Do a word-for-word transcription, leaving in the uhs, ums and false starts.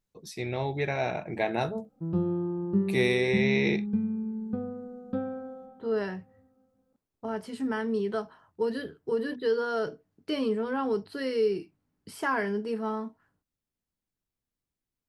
si no hubiera ganado, que 对，哇，其实蛮迷的。我就我就觉得电影中让我最吓人的地方，